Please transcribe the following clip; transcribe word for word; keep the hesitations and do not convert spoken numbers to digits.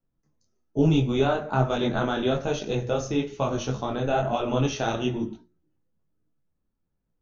او میگوید اولین عملیاتش احداث یک فاحشهخانه در آلمان شرقی بود.